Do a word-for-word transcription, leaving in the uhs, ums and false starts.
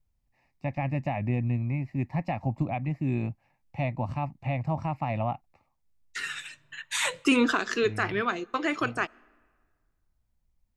จากการจะจ่ายเดือนหนึ่งนี่คือถ้าจ่ายครบทุกแอปนี่คือแพงกว่าค่าแพงเท่าค่าไฟแล้วอะจริงค่ะคือเออจ่ายไม่ไหวต้องให้คนจ่าย